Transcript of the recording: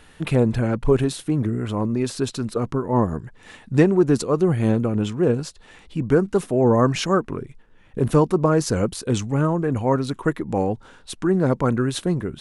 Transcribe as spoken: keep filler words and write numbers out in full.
Cantab put his fingers on the assistant's upper arm. Then, with his other hand on his wrist, he bent the forearm sharply and felt the biceps, as round and hard as a cricket ball, spring up under his fingers.